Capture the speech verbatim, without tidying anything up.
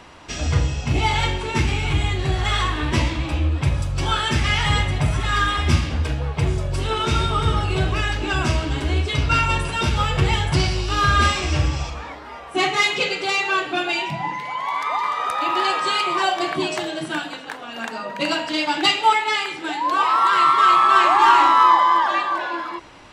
Big up J-Man. Make more nice, man. Nice, nice, nice, nice, nice.